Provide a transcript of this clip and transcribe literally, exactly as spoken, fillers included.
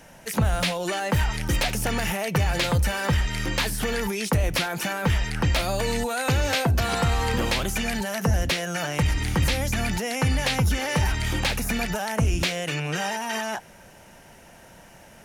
It's my whole life, stuck inside my head, got no time. I just wanna reach that prime time. Oh, oh, oh. Don't wanna see another daylight. There's no day, night, yeah. I can see my body getting light.